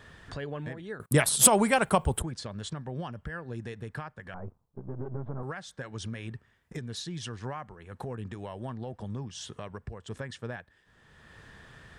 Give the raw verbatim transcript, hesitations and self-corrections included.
play one more year. Yes. So we got a couple tweets on this. Number one, apparently they, they caught the guy. There's an arrest that was made in the Caesars robbery, according to uh, one local news uh, report. So thanks for that.